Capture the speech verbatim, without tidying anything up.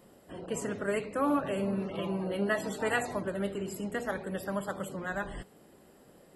que es el proyecto en, en, en unas esferas completamente distintas a las que no estamos acostumbradas.